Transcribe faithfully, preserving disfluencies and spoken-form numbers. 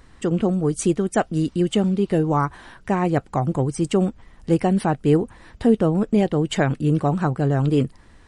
總統每次都執意要將呢句話加入講稿之中。里根發表推倒呢一堵牆演講後嘅兩年，